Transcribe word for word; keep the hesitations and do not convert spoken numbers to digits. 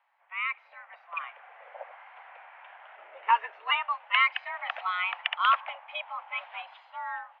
Back service line. Because it's labeled back service line, often people think they serve